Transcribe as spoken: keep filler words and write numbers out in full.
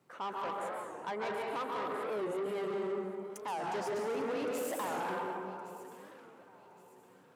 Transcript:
conference. Our next conference is in uh, just three weeks. Uh,